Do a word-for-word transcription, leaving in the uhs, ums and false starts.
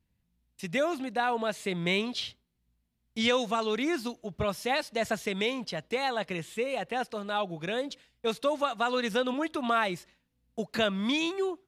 Se Deus me dá uma semente e eu valorizo o processo dessa semente até ela crescer, até ela se tornar algo grande, eu estou va- valorizando muito mais o caminho